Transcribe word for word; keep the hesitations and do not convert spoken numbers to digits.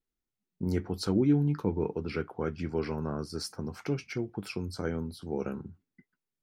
Nie pocałuję nikogo — odrzekła dziwożona ze stanowczością, potrząsając worem.